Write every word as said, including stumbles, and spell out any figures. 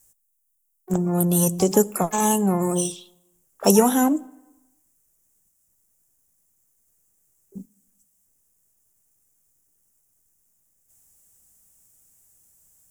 Người nè, tụi tôi có ba người. Bà vô không?